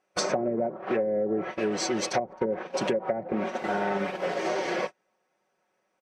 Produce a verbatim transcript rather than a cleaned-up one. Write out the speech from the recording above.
Funny that yeah, we, it, was, it was tough to, to get back, and um,